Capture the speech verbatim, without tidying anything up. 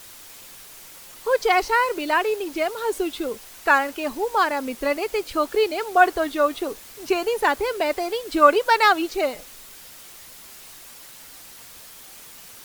હું ચેશાયર બિલાડીની જેમ હસું છું કારણ કે હું મારા મિત્રને તે છોકરીને મળતો જોઉં છું જેની સાથે મેં તેની જોડી બનાવી છે.